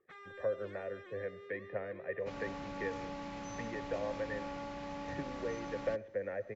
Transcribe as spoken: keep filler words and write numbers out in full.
partner matters to him big time. I don't think he can be a dominant two-way defenseman. I think